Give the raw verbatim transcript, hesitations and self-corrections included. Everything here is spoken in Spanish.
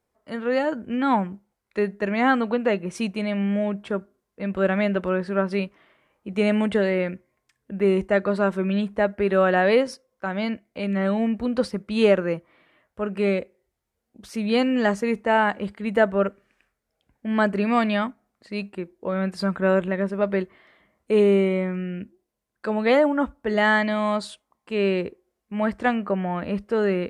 en realidad no. Te terminás dando cuenta de que sí tiene mucho empoderamiento, por decirlo así, y tiene mucho de, de esta cosa feminista, pero a la vez también en algún punto se pierde, porque si bien la serie está escrita por un matrimonio, sí, que obviamente son los creadores de La Casa de Papel, eh, como que hay algunos planos que muestran como esto de